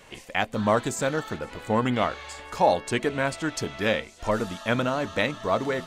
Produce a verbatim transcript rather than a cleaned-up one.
at the Marcus Center for the Performing Arts. Call Ticketmaster today, part of the M and I Bank Broadway